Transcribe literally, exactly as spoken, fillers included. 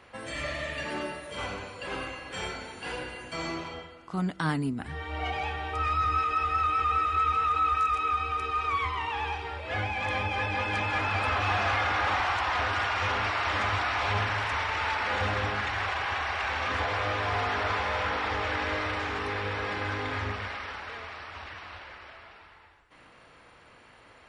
Con anima.